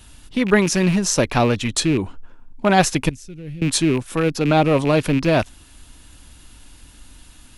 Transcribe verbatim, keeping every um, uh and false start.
He brings in his psychology too. One has to consider him too, for it's a matter of life and death.